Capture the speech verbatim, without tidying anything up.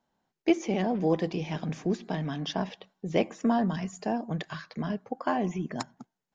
Bisher wurde die Herrenfußballmannschaft sechsmal Meister und achtmal Pokalsieger.